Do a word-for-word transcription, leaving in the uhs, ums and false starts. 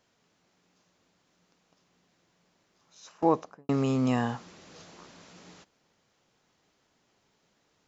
сфоткай меня